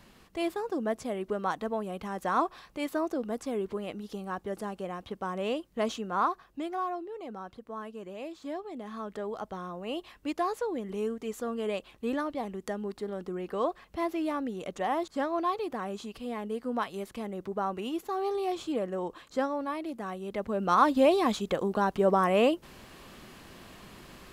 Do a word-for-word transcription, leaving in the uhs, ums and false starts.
တေဆောင်သူမက်ချယ်ရီပွင့်မှာဓာတ်ပုံရိုက်ထားကြောင်းတေဆောင်သူမက်ချယ်ရီပွင့်ရဲ့မိခင်ကပြောကြားခဲ့တာဖြစ်ပါတယ်။လက်ရှိမှာမင်္ဂလာတော်မြို့နယ်မှာဖြစ်ပွားခဲ့တဲ့ရဲဝင်တဲ့ဟောက်တအူအပါအဝင်မိသားစုဝင်လေးဦးတေဆုံးခဲ့တဲ့လေးလောင်းပြိုင်လူတက်မှုကျွလွန်သူတွေကိုဖမ်းဆီးရမိရဲ့အတွက်ရန်ကုန်တိုင်းဒေသရဲ့ရှိခရိုင်လေးခုမှရဲစခန်းတွေပူးပေါင်းပြီးဆောင်ရွက်လျက်ရှိတယ်လို့ရန်ကုန်တိုင်းဒေသရဲတပ်ဖွဲ့မှရဲအရာရှိတအူးကပြောပါတယ်။